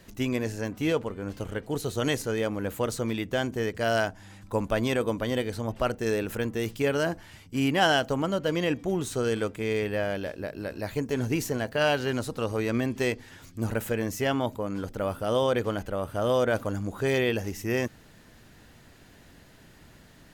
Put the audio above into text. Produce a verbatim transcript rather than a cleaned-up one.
distingue en ese sentido, porque nuestros recursos son eso, digamos, el esfuerzo militante de cada compañero o compañera que somos parte del Frente de Izquierda, y nada, tomando también el pulso de lo que la, la, la, la gente nos dice en la calle. Nosotros obviamente nos referenciamos con los trabajadores, con las trabajadoras, con las mujeres, las disidencias.